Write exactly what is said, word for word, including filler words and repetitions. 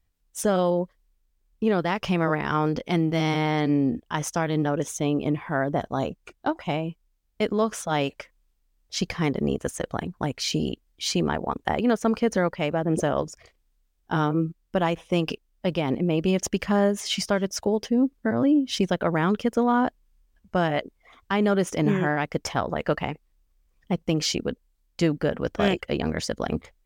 So, you know, that came around, and then I started noticing in her that, like, okay, it looks like she kind of needs a sibling. Like she, she might want that. You know, some kids are okay by themselves. Um, but I think, again, maybe it's because she started school too early. She's like around kids a lot. But I noticed in mm. her, I could tell, like, okay, I think she would do good with like a younger sibling.